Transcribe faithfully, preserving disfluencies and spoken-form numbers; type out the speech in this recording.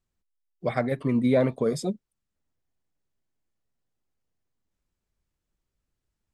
وحاجات من دي يعني كويسة.